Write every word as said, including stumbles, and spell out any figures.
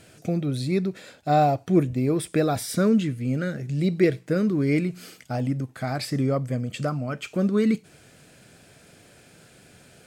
conduzido uh, por Deus, pela ação divina, libertando ele ali do cárcere e obviamente da morte. Quando ele